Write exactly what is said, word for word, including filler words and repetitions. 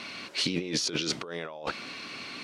he needs to just bring it all